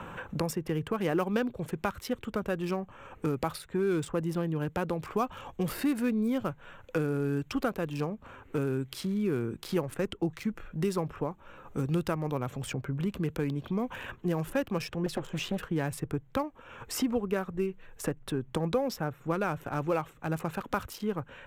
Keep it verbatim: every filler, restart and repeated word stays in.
dans ces territoires. Et alors même qu'on fait partir tout un tas de gens euh, parce que, euh, soi-disant, il n'y aurait pas d'emploi, on fait venir euh, tout un tas de gens euh, qui, euh, qui, en fait, occupent des emplois, euh, notamment dans la fonction publique, mais pas uniquement. Et en fait, moi, je suis tombée sur ce chiffre il y a assez peu de temps. Si vous regardez cette tendance à, voilà, à, vouloir à la fois faire partir